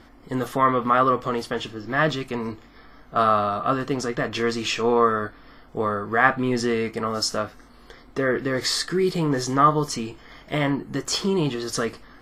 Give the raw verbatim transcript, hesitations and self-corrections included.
in the form of My Little Pony's Friendship is Magic and uh, other things like that, Jersey Shore or rap music and all that stuff. They're they're excreting this novelty, and the teenagers, it's like,